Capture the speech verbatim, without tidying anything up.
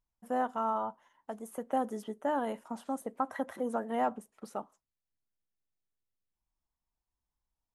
heures à, à dix-sept heures, dix-huit heures et franchement, c'est pas très très agréable tout ça.